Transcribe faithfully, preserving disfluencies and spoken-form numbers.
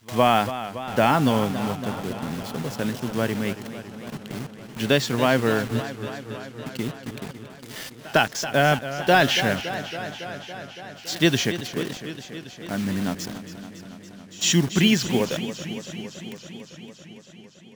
два, да, но вот такой, не особо. Silent Hill два ремейк. Jedi Survivor. Окей. Так, э, дальше. Следующая категория. Номинация. Сюрприз года.